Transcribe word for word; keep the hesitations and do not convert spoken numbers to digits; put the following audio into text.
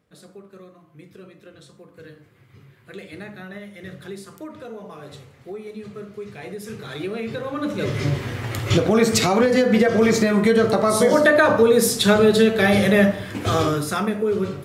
Support કરવાનો, મિત્ર મિત્રને સપોર્ટ કરે, એટલે એના કારણે એને ખાલી સપોર્ટ કરવામાં આવે છે, કોઈ એની ઉપર કોઈ કાયદેસર કાર્યવાહી કરવામાં નથી આવતી. એટલે પોલીસ છાવરે છે બીજા પોલીસને એમ કહો છો તપાસ સો ટકા પોલીસ છાવે છે, કાંઈ એને સામે કોઈ